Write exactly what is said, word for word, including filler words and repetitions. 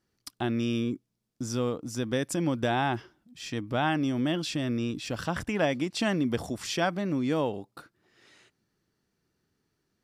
אני, זו, זה בעצם הודעה שבה אני אומר שאני שכחתי להגיד שאני בחופשה בניו יורק.